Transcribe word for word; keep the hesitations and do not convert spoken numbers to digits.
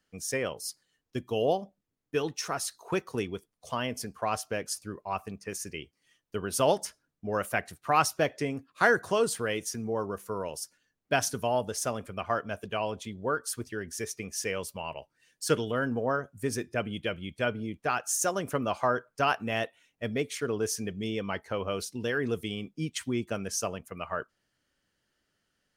sales. The goal? Build trust quickly with clients and prospects through authenticity. The result? More effective prospecting, higher close rates, and more referrals. Best of all, the Selling from the Heart methodology works with your existing sales model. So to learn more, visit w w w dot selling from the heart dot net and make sure to listen to me and my co-host Larry Levine each week on the Selling from the Heart